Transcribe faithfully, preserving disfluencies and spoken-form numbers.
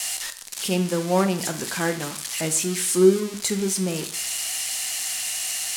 came the warning of the cardinal as he flew to his mate.